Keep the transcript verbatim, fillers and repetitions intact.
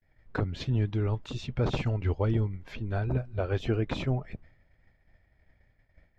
Comme signe de l'anticipation du royaume final, la résurrection est